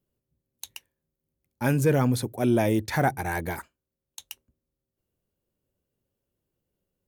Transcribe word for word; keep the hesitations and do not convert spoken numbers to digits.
An zira musu ƙwallaye tara a raga.